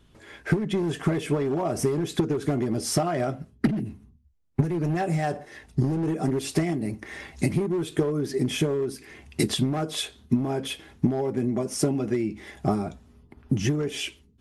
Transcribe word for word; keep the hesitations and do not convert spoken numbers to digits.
who Jesus Christ really was. They understood there was going to be a Messiah, but even that had limited understanding. And Hebrews goes and shows it's much, much more than what some of the uh, Jewish